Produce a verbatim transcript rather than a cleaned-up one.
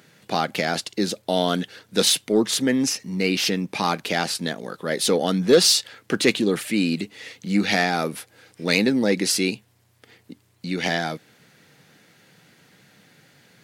podcast is on the Sportsman's Nation podcast network, right? So on this particular feed, you have Land and Legacy, you have